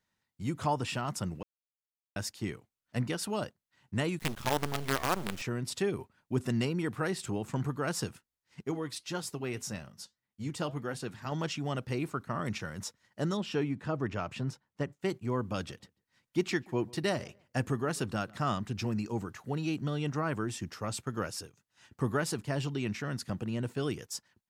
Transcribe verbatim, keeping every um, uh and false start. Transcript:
You call the shots on S Q. And guess what? Now you can call them on your auto insurance too with the Name Your Price tool from Progressive. It works just the way it sounds. You tell Progressive how much you want to pay for car insurance, and they'll show you coverage options that fit your budget. Get your quote today at Progressive dot com to join the over twenty-eight million drivers who trust Progressive. Progressive Casualty Insurance Company and Affiliates.